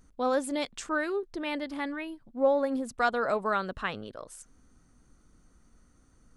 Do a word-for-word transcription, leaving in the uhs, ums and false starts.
"Well, isn't it true?" demanded Henry, rolling his brother over on the pine needles.